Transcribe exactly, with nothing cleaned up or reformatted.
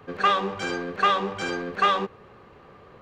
Come, come, come.